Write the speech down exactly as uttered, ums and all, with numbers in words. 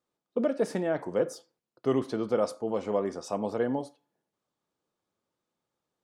Zoberte si nejakú vec, ktorú ste doteraz považovali za samozrejmosť